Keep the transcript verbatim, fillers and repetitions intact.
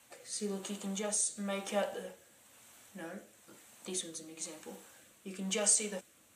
See, look, you can just make out the, no, this one's an example. You can just see the